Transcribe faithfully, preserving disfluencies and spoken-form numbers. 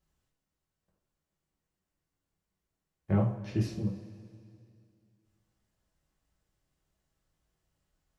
Ja, schieß du.